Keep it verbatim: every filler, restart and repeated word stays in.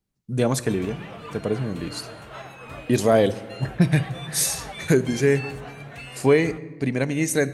Digamos que Libia. ¿Te parece bien? Listo. Israel. Dice, fue primera ministra